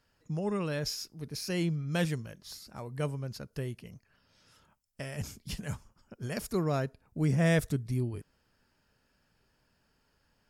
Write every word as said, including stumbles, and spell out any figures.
more or less with the same measurements our governments are taking. And, you know, left or right, we have to deal with.